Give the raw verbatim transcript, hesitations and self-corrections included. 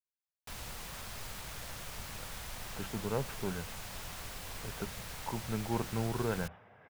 Ты что, дурак, что ли? Это крупный город на Урале.